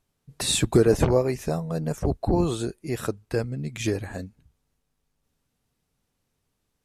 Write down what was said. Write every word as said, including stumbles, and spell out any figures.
Tessegra twaɣit-a anafukuz i yixeddamen i ijerḥen.